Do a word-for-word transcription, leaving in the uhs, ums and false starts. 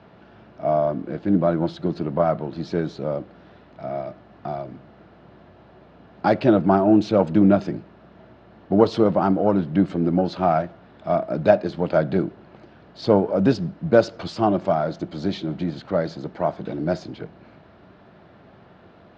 Um, if anybody wants to go to the Bible, he says, uh, uh, um, I can of my own self do nothing, but whatsoever I'm ordered to do from the Most High, uh, that is what I do. So uh, this best personifies the position of Jesus Christ as a prophet and a messenger.